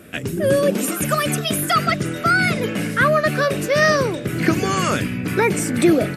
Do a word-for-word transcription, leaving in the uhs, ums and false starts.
Ooh, this is going to be so much fun! I want to come too! Come on! Let's do it.